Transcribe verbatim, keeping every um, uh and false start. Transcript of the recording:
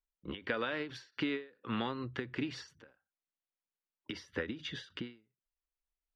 Николаевские Монте-Кристо. Исторические